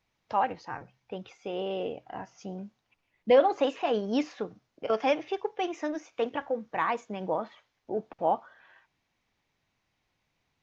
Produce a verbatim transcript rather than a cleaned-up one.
sabe? Tem que ser assim. Eu não sei se é isso. Eu até fico pensando se tem pra comprar esse negócio, o pó.